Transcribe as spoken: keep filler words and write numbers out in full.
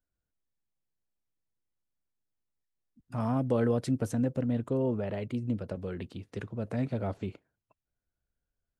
हाँ, bird watching पसंद है, पर मेरे को वैरायटीज नहीं पता बर्ड की। तेरे को पता है क्या काफ़ी?